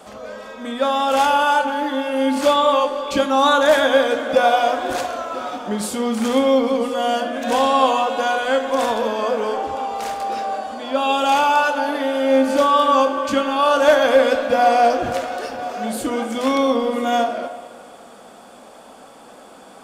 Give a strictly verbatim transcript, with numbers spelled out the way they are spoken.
میارن زاب کنار در میسوزونن مادر ما رو میارن زاب کنار در میسوزونن